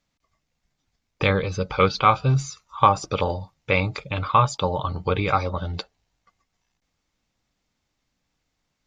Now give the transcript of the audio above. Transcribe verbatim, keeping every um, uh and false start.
There is a post office, hospital, bank and hostel on Woody Island.